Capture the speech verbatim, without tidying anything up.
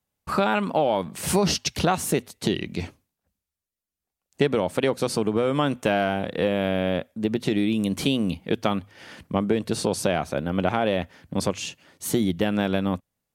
Skärm av förstklassigt tyg. Det är bra, för det är också så, då behöver man inte, eh, det betyder ju ingenting, utan man behöver inte så säga så här, nej men det här är någon sorts siden eller något